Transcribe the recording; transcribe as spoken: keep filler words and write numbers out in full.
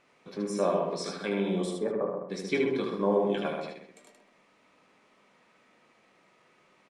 потенциал для сохранения успехов, достигнутых в новом Ираке.